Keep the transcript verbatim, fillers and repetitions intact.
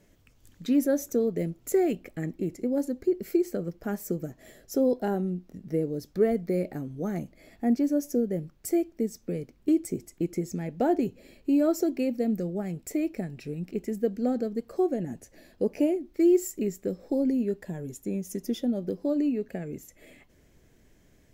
Jesus told them, take and eat. It was the feast of the Passover. So um, there was bread there and wine. And Jesus told them, take this bread, eat it. It is my body. He also gave them the wine, take and drink. It is the blood of the covenant. Okay, this is the Holy Eucharist, the institution of the Holy Eucharist.